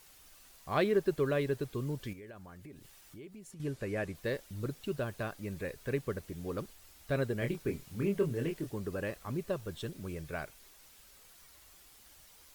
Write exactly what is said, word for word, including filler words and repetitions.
ஆயிரத்து தொள்ளாயிரத்து தொண்ணூற்று ஏழாம் ஆண்டில் ஏபிசிஎல் தயாரித்த மிருத்யுதாட்டா என்ற திரைப்படத்தின் மூலம் தனது நடிப்பை மீண்டும் நிலைக்கு கொண்டு வர அமிதாப் பச்சன் முயன்றார்.